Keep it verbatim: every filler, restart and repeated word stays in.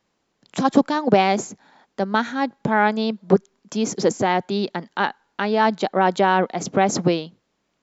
Choa Chu Kang West, the Mahaprajna Buddhist Society and Ayer Rajah Expressway